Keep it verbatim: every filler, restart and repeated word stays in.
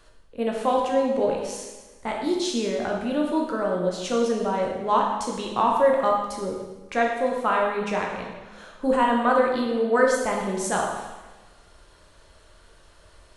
in a faltering voice, that each year a beautiful girl was chosen by lot to be offered up to a dreadful fiery dragon, who had a mother even worse than himself.